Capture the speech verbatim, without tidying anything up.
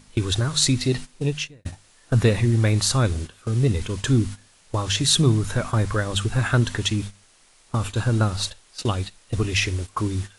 He was now seated in a chair, and there he remained silent for a minute or two, while she smoothed her eyebrows with her handkerchief, after her last slight ebullition of grief.